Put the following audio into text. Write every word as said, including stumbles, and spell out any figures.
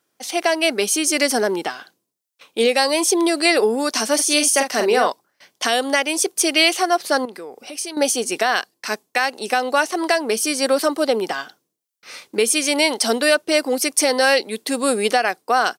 세 강의 메시지를 전합니다. 일 강은 십육 일 오후 다섯 시에 시작하며 다음 날인 십칠 일 산업선교 핵심 메시지가 각각 이 강과 삼 강 메시지로 선포됩니다. 메시지는 전도협회 공식 채널 유튜브 위다락과